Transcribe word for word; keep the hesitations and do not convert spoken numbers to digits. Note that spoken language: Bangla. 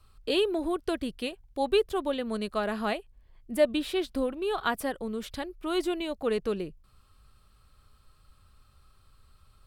এই মুহূর্তটিকে পবিত্র বলে মনে করা হয়, যা বিশেষ ধর্মীয় আচার অনুষ্ঠান প্রয়োজনীয় করে তোলে।